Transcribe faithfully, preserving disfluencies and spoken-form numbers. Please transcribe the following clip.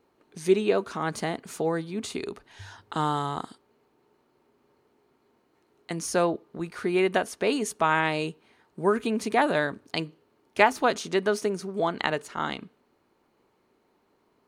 video content for YouTube. Uh, and so we created that space by working together. And guess what? She did those things one at a time.